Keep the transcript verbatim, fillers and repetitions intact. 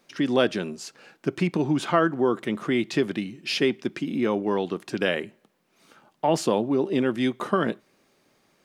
industry legends, the people whose hard work and creativity shape the P E O world of today. Also, we'll interview current